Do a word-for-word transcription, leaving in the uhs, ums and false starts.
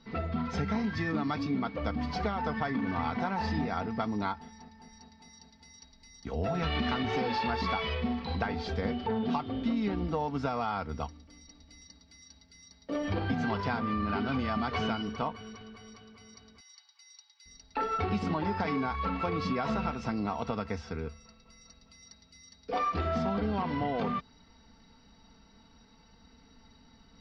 世界中が待ちに待ったピチカートファイブの新しいアルバムがようやく完成しました。題して「ハッピーエンド・オブ・ザ・ワールド」。いつもチャーミングな野宮真紀さんといつも愉快な小西康晴さんがお届けする、それはもう